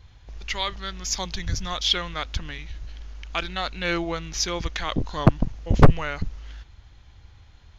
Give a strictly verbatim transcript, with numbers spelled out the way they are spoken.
The tribe of endless hunting has not shown that to me. I did not know when the silver cat would come, or from where.